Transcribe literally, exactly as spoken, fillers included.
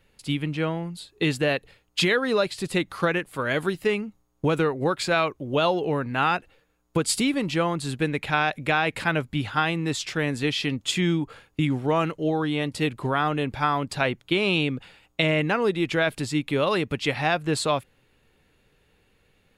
Stephen Jones, is that Jerry likes to take credit for everything, whether it works out well or not. But Stephen Jones has been the guy kind of behind this transition to the run-oriented, ground-and-pound type game. And not only do you draft Ezekiel Elliott, but you have this off.